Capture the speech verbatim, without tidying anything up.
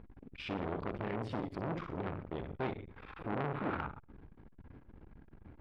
石油和天然气总储量免费，服务富上。